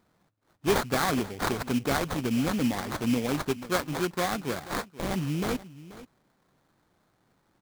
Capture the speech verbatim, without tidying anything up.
This valuable system guides you to minimize the noise that threatens your progress and make